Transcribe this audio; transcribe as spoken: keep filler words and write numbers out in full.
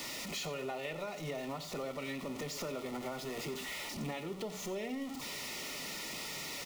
sobre la guerra, y además te lo voy a poner en contexto de lo que me acabas de decir. Naruto fue...